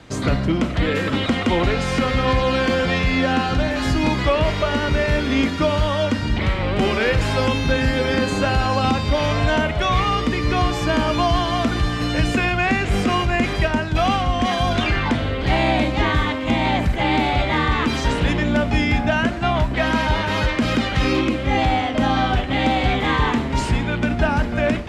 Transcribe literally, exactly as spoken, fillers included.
Por eso no bebía de su copa de licor, por eso te besaba con narcótico sabor, ese beso de calor. ¿Ella qué será? She's living la vida loca y te dolerá si de verdad te